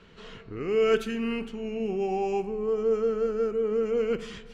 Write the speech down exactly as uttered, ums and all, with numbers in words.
et in tuo vere